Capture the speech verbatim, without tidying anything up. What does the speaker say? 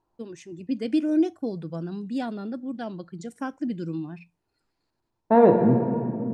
gibi de bir örnek oldu bana. Bir yandan da buradan bakınca farklı bir durum var. Evet.